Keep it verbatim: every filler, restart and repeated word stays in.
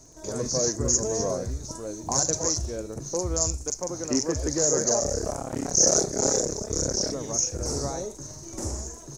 Gonna probably grip on the right. Ready. On the feet together. Hold on. They're probably gonna keep it together, guys. Keep it together. Gonna rush it. Right.